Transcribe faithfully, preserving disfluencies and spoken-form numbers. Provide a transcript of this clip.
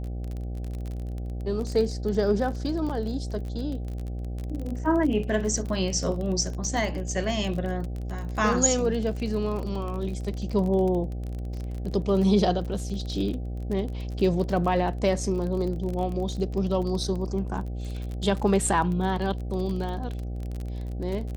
Eu não sei se tu já... Eu já fiz uma lista aqui. Fala aí, pra ver se eu conheço algum. Você consegue? Você lembra? Tá fácil? Eu lembro, eu já fiz uma, uma lista aqui que eu vou... Eu tô planejada pra assistir, né? Que eu vou trabalhar até, assim, mais ou menos do almoço. Depois do almoço eu vou tentar já começar a maratonar, né?